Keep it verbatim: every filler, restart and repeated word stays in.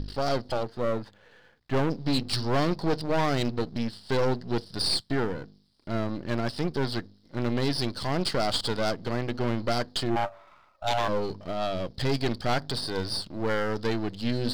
five, Paul says, don't be drunk with wine, but be filled with the Spirit. Um, and I think there's a, an amazing contrast to that, going to going back to you know, uh, pagan practices where they would use